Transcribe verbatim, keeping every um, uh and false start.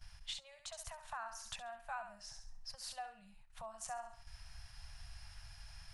She knew just how fast to turn for others, so slowly for herself.